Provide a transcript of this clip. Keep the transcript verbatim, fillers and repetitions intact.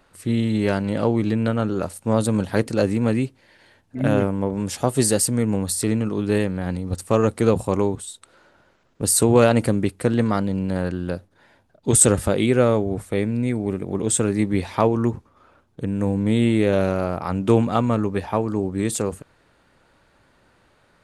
في يعني قوي، لان انا ال- في معظم الحاجات القديمه دي مم. آه ما- مش حافظ اسامي الممثلين القدام، يعني بتفرج كده وخلاص. بس هو يعني كان بيتكلم عن ان الاسره فقيره وفاهمني، وال- والاسره دي بيحاولوا انهم ايه، آه، عندهم امل وبيحاولوا وبيسعوا.